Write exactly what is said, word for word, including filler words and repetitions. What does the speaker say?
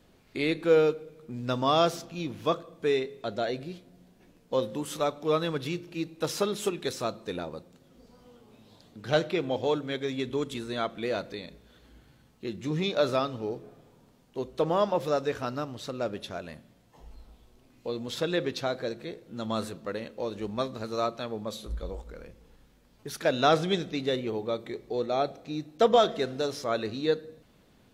एक नमाज की वक्त पे अदायगी और दूसरा कुरान मजीद की तसलसल के साथ तिलावत। घर के माहौल में अगर ये दो चीज़ें आप ले आते हैं कि जो ही अजान हो तो तमाम अफराद खाना मुसल्ला बिछा लें और मुसल्ले बिछा करके नमाज़ें पढ़ें, और जो मर्द हजरात हैं वो मस्जिद का रुख करें। इसका लाजमी नतीजा ये होगा कि औलाद की तबा के अंदर सालिहियत